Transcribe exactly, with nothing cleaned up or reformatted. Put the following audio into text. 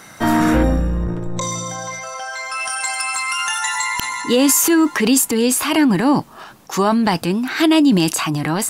예수 그리스도의 사랑으로 구원받은 하나님의 자녀로